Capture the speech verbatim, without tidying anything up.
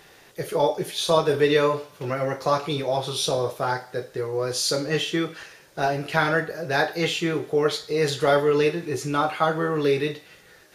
If you all, if you saw the video from my overclocking, you also saw the fact that there was some issue uh, encountered. That issue, of course, is driver related. It's not hardware related.